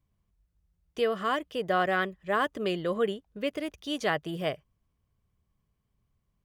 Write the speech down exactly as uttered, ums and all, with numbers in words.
त्योहार के दौरान रात में लोहड़ी वितरित की जाती है।